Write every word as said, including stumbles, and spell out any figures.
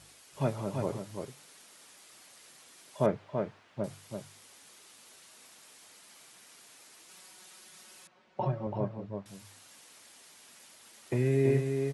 はいはいはいはいはい。はいはいはいはい。はいはいはいはいはいはい。ええ。